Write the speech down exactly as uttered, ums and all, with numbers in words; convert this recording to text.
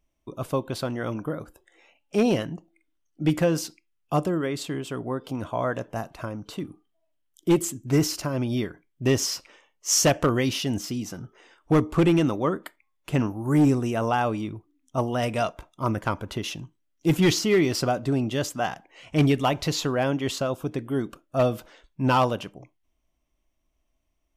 a focus on your own growth. And because other racers are working hard at that time too. It's this time of year, this separation season, where putting in the work can really allow you a leg up on the competition. If you're serious about doing just that, and you'd like to surround yourself with a group of knowledgeable,